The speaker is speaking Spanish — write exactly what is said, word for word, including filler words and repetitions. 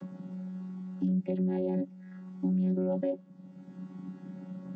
Intermalar, Omia Globe.